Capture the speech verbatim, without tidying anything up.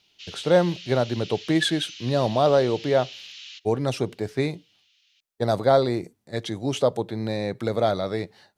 εξτρέμ για να αντιμετωπίσεις μια ομάδα η οποία μπορεί να σου επιτεθεί και να βγάλει έτσι γούστα από την ε, πλευρά. Δηλαδή